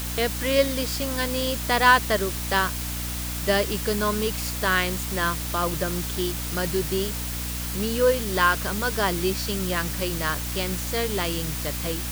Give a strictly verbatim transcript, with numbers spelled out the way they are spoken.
ꯑꯦꯄ꯭ꯔꯤꯜ ꯂꯤꯁꯤꯡ ꯑꯅꯤ ꯇꯔꯥꯇꯔꯨꯛꯇ ꯗ ꯏꯀꯣꯅꯣꯃꯤꯛꯁ ꯇꯥꯏꯝꯁꯅ ꯄꯥꯎꯗꯝꯈꯤ ꯃꯗꯨꯗꯤ ꯃꯤꯑꯣꯏ ꯂꯥꯛꯈ ꯑꯃꯒ ꯂꯤꯁꯤꯡ ꯌꯥꯡꯈꯩꯅ ꯀꯦꯟꯁꯔ ꯂꯥꯌꯦꯡ ꯆꯠꯊꯩ꯫